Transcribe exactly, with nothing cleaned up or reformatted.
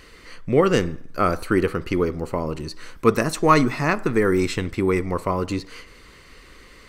more than uh, three different P-wave morphologies. But that's why you have the variation P-wave morphologies,